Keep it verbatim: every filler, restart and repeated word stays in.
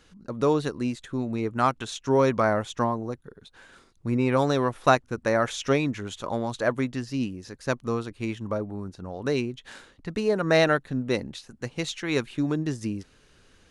of those at least whom we have not destroyed by our strong liquors. We need only reflect that they are strangers to almost every disease, except those occasioned by wounds and old age, to be in a manner convinced that the history of human disease